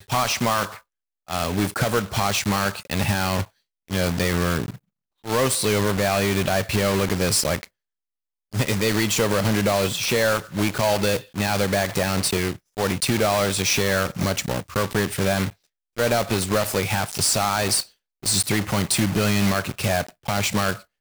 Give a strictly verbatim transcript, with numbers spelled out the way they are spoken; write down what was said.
Poshmark. Uh, we've covered Poshmark and how, you know, they were grossly overvalued at I P O. Look at this. Like, they reached over one hundred dollars a share. We called it. Now they're back down to forty-two dollars a share, much more appropriate for them. ThreadUp is roughly half the size. This is three point two billion dollars market cap. Poshmark,